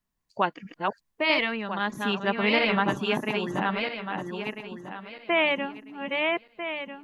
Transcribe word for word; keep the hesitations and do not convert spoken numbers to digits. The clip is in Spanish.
Cuatro, ¿verdad? Pero mi mamá sí, la familia de mi mamá sí es regular, la familia de mi mamá sí es regular, pero, pero, pero.